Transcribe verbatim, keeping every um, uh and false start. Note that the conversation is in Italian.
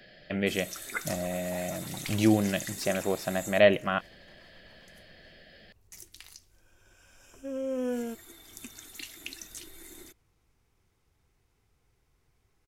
invece eh, Dune insieme forse a Nightmare Alley, ma